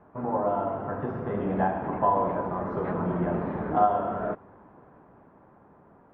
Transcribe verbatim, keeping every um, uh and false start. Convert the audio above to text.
For uh, participating in that, for following us on social media. Uh,